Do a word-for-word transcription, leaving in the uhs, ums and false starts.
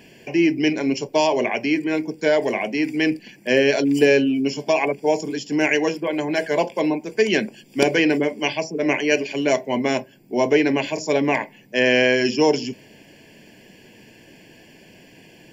العديد من النشطاء والعديد من الكتاب والعديد من النشطاء على التواصل الاجتماعي وجدوا أن هناك ربطا منطقيا ما بين ما حصل مع إياد الحلاق وما وبين ما حصل مع جورج